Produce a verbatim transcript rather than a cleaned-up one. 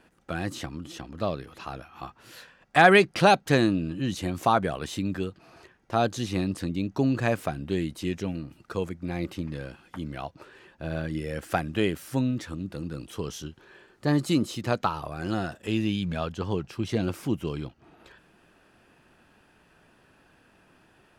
本来想不想不到的有他的啊。Eric Clapton 日前发表了新歌，他之前曾经公开反对接种 COVID 十九 的疫苗，呃，也反对封城等等措施。但是近期他打完了 A Z 疫苗之后，出现了副作用。